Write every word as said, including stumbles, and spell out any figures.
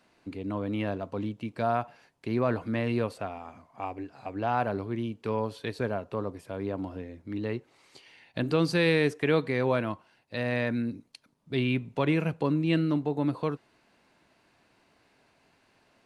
que no venía de la política, que iba a los medios a, a hablar a los gritos. Eso era todo lo que sabíamos de Milei. Entonces creo que, bueno, eh, y por ir respondiendo un poco mejor